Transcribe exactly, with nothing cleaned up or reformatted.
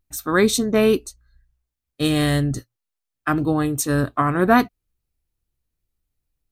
expiration date, and I'm going to honor that.